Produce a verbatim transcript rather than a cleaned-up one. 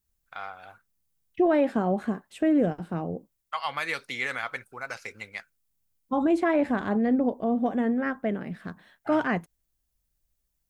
อ่าช่วยเขาค่ะช่วยเหลือเขาต้องเอาไม้เรียวตีได้ไหมครับเป็นครูนาฏศิลป์อย่างเงี้ยอ๋อไม่ใช่ค่ะอันนั้นโหโหนั้นมากไปหน่อยค่ะก็อาจอ่า